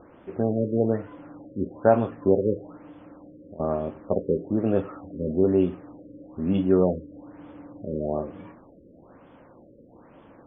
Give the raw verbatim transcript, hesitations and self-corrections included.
модели из самых первых а, портативных моделей видео а,